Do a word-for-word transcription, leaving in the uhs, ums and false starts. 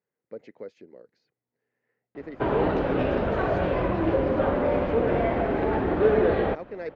Bunch of question marks. If a how can I